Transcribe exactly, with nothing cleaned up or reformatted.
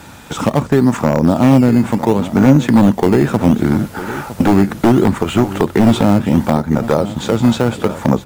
Geachte heer mevrouw, naar aanleiding van correspondentie met een collega van u, doe ik u een verzoek tot inzage in pagina duizend zesenzestig van het